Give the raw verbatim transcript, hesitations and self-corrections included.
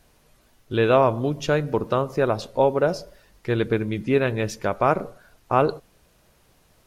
Le daba mucha importancia a las obras que le permitieran escapar al